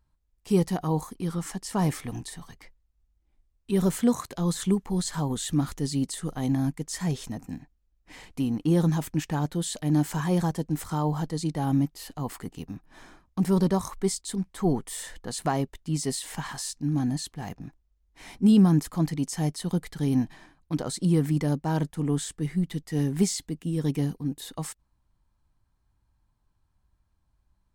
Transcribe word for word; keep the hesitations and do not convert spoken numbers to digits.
kehrte auch ihre Verzweiflung zurück. Ihre Flucht aus Lupos Haus machte sie zu einer Gezeichneten. Den ehrenhaften Status einer verheirateten Frau hatte sie damit aufgegeben und würde doch bis zum Tod das Weib dieses verhassten Mannes bleiben. Niemand konnte die Zeit zurückdrehen und aus ihr wieder Bartolos behütete, wissbegierige und oft